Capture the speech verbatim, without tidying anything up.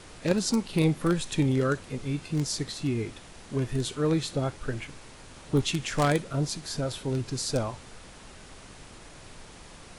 Edison came first to New York in eighteen sixty-eight with his early stock printer, which he tried unsuccessfully to sell.